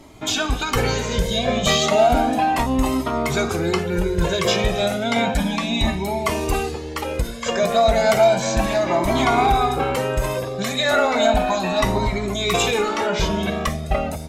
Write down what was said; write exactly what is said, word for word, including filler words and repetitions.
Чем-то грезите мечта, закрытую, зачитанную книгу, в которой раз я равня с героем позабыли не вчерашний.